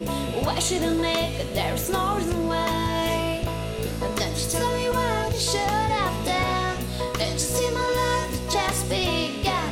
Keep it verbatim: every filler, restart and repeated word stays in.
Why should I make it? There's no reason why. And then she told me what I should have done. Don't you see my life just began?